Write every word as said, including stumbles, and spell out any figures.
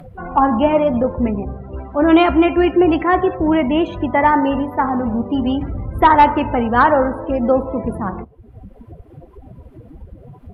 और गहरे दुख में हैं। उन्होंने अपने ट्वीट में लिखा कि पूरे देश की तरह मेरी सहानुभूति भी सारा के परिवार और उसके दोस्तों के साथ है।